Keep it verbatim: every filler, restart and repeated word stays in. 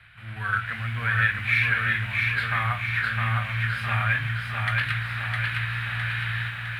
work. I'm going to go ahead and show you on top, top, side, side, side.